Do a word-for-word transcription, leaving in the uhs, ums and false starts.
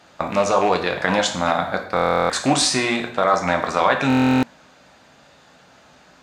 На заводе, конечно, это экскурсии, это разные образовательные